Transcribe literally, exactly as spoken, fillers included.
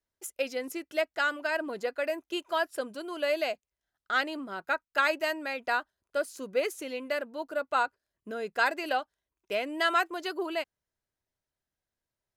Gas एजन्सींतले कामगार म्हजेकडेन किकोंत समजून उलयले आनी म्हाका कायद्यान मेळटा तो सुबेज सिलिंडर बूक रपाक न्हयकार दिलो तेन्ना मात म्हजें घुंवलें.